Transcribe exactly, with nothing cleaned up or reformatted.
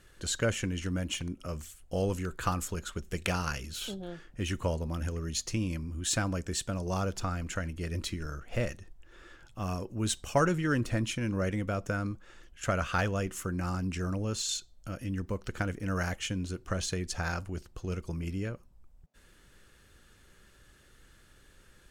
discussion is your mention of all of your conflicts with the guys, mm-hmm. as you call them, on Hillary's team, who sound like they spent a lot of time trying to get into your head. Uh, was part of your intention in writing about them to try to highlight for non-journalists uh, in your book the kind of interactions that press aides have with political media?